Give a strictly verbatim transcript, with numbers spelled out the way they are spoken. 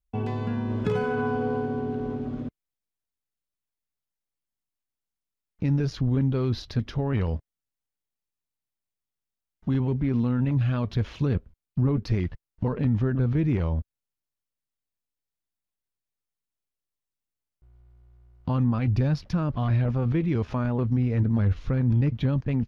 In this Windows tutorial, we will be learning how to flip, rotate, or invert a video. On my desktop I have a video file of me and my friend Nick jumping